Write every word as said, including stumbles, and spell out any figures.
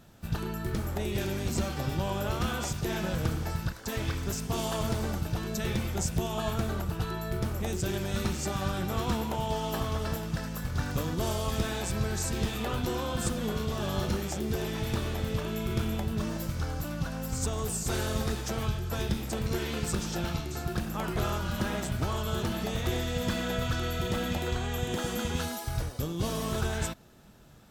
The enemies of the Lord are scattered. Take the spoil, take the spoil. His enemies are no more. The Lord has mercy on those who love His name. So sound the trumpet and raise a shout. Our God has won again.